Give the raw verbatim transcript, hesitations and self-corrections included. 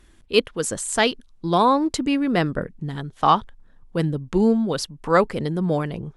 It was a sight long to be remembered, Nan thought, when the boom was broken in the morning.